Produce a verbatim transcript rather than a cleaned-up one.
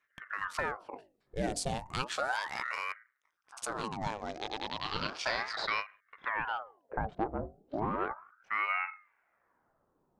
Yeah, so actually, that's a really long one.